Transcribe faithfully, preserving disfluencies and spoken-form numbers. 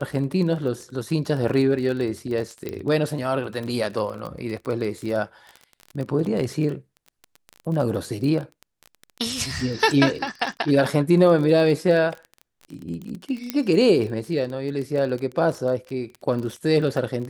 argentinos, los, los hinchas de River, yo le decía, este, bueno, señor, lo entendía todo, ¿no? Y después le decía, ¿me podría decir una grosería? Y, y, y el argentino me miraba y me decía, ¿y, y qué, qué querés? Me decía, ¿no? Yo le decía, lo que pasa es que cuando ustedes los argentinos